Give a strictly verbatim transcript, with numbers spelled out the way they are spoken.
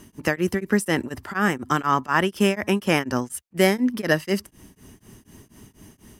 thirty-three percent with Prime on all body care and candles. Then get a fifty